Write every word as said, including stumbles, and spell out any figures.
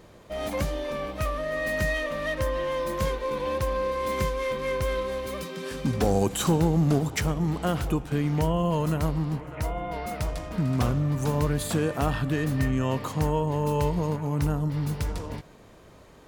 با تو محکم عهد و پیمانم، من وارث عهد نیاکانم.